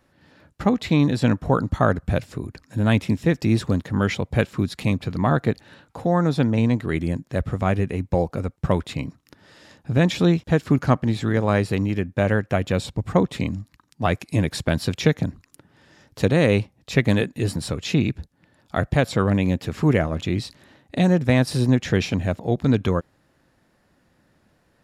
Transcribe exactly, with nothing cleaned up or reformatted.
Protein is an important part of pet food. In the nineteen fifties, when commercial pet foods came to the market, corn was a main ingredient that provided a bulk of the protein. Eventually, pet food companies realized they needed better digestible protein, like inexpensive chicken. Today, chicken isn't so cheap, our pets are running into food allergies, and advances in nutrition have opened the door